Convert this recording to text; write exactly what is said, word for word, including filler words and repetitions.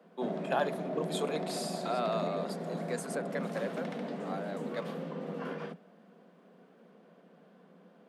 عارف البروفيسور اكس؟ اه الجاسوسات كانوا ثلاثة وجنب